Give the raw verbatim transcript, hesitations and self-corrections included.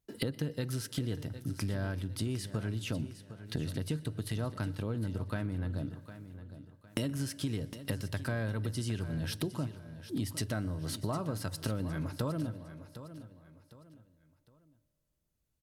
Это экзоскелеты для людей с параличом, то есть для тех, кто потерял контроль над руками и ногами. Экзоскелет – это такая роботизированная штука из титанового сплава со встроенными моторами.